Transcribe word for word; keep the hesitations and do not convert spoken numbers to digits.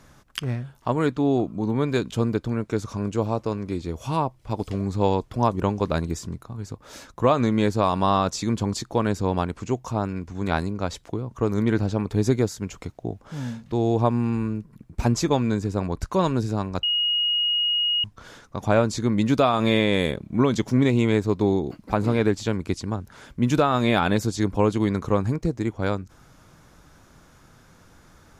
예. 아무래도 뭐 노무현 전 대통령께서 강조하던 게 이제 화합하고 동서 통합 이런 것 아니겠습니까? 그래서 그러한 의미에서 아마 지금 정치권에서 많이 부족한 부분이 아닌가 싶고요. 그런 의미를 다시 한번 되새겼으면 좋겠고 음. 또 한 반칙 없는 세상, 뭐 특권 없는 세상 같은. 과연 지금 민주당의 물론 이제 국민의힘에서도 반성해야 될 지점이 있겠지만 민주당의 안에서 지금 벌어지고 있는 그런 행태들이 과연